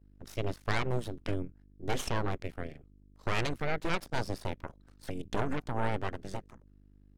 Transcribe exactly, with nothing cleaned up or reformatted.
I've seen as five moves of doom. This show might be for you. Planning for your tax bills this April, so you don't have to worry about a zipper.